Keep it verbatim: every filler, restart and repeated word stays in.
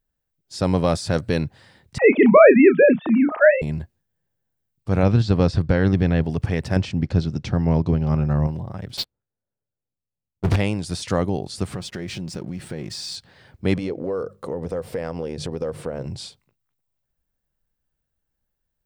Some of us have been taken by the events in Ukraine, but others of us have barely been able to pay attention because of the turmoil going on in our own lives. The pains, the struggles, the frustrations that we face, maybe at work or with our families or with our friends.